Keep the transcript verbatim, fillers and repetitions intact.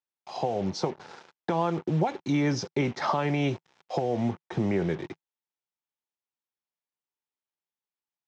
home. So, Don, what is a tiny home community?